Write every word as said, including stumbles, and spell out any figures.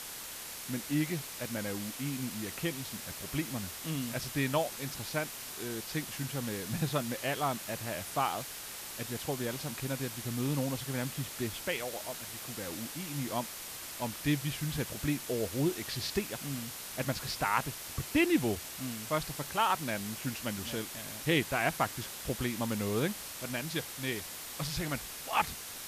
men ikke, at man er uenig i erkendelsen af problemerne. Mm. Altså, det er enormt interessant øh, ting, synes jeg, med, med, sådan, med alderen, at have erfaret, at jeg tror, vi alle sammen kender det, at vi kan møde nogen, og så kan vi nærmest blive spag over om, at vi kunne være uenige om, om det, vi synes er et problem, overhovedet eksisterer. Mm. At man skal starte på det niveau. Mm. Først at forklare den anden, synes man jo ja, selv. Ja, ja. Hey, der er faktisk problemer med noget, ikke? Og den anden siger, nej. Og så tænker man, what?